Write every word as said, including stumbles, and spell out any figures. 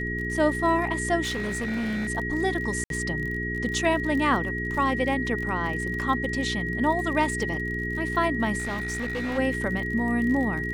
So far as socialism means a political system, the trampling out of private enterprise and competition and all the rest of it, I find myself slipping away from it more and more.